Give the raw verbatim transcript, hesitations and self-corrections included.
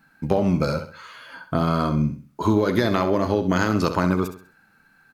bomber, um, who, again, I want to hold my hands up. I never